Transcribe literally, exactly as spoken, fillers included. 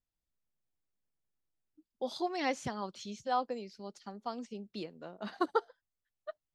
我后面还想好提示要跟你说长方形扁的。